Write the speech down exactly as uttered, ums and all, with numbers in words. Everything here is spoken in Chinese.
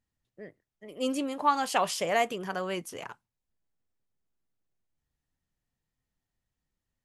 嗯，宁晋明矿的找谁来顶他的位置呀？